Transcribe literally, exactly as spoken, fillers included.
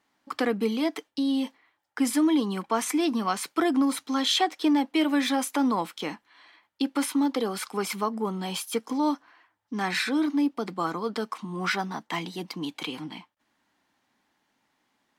доктора билет и, к изумлению последнего, спрыгнул с площадки на первой же остановке и посмотрел сквозь вагонное стекло на жирный подбородок мужа Натальи Дмитриевны.